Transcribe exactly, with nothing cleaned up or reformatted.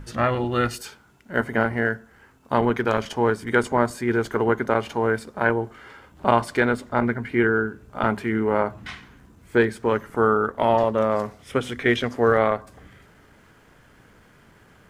So I will list everything on here on Wicked Dodge Toys. If you guys want to see this, go to Wicked Dodge Toys. I will uh, scan this on the computer onto uh, Facebook for all the specification for uh,